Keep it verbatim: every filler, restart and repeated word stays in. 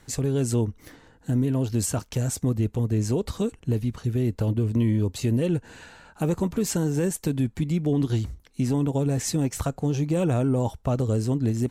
Sur les réseaux, un mélange de sarcasme aux dépens des autres, la vie privée étant devenue optionnelle, avec en plus un zeste de pudibonderie. Ils ont une relation extra-conjugale, alors pas de raison de les